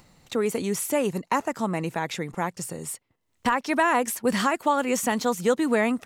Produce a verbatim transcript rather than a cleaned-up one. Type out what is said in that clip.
Factories that use safe and ethical manufacturing practices. Pack your bags with high-quality essentials you'll be wearing